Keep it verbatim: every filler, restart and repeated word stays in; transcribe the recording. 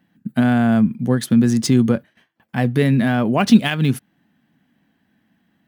Um, work's been busy too, but I've been uh, watching Avenue